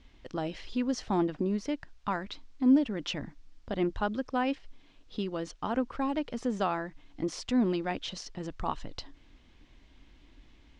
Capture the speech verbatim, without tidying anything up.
life, he was fond of music, art, and literature, but in public life, he was autocratic as a czar and sternly righteous as a prophet.